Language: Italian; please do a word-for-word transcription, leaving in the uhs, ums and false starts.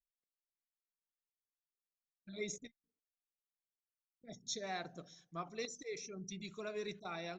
PlayStation, eh, certo, ma PlayStation, ti dico la verità, è